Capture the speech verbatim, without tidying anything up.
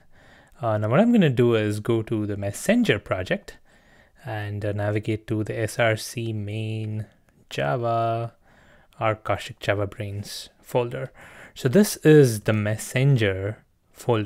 Uh, now what I'm going to do is go to the Messenger project and uh, navigate to the S R C main Java R Kaushik Java Brains folder. So this is the Messenger folder.